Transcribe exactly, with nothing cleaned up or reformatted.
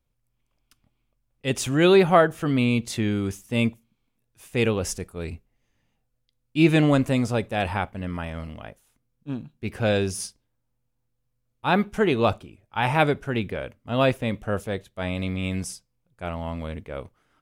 It's really hard for me to think fatalistically, even when things like that happen in my own life, mm. because I'm pretty lucky. I have it pretty good. My life ain't perfect by any means. Got a long way to go.